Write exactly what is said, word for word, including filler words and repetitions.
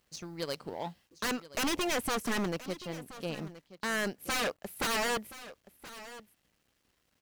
It's really cool. It's um, really anything cool. that saves time in the anything kitchen game. In the kitchen um, so salads, salads.